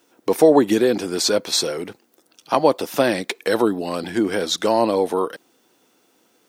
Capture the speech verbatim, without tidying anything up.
Before we get into this episode, I want to thank everyone who has gone over